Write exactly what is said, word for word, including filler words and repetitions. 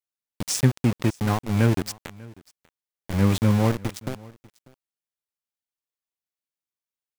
He simply did not notice, and there was no more to be said.